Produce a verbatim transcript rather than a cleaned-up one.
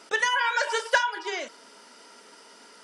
Banana hummus and sandwiches!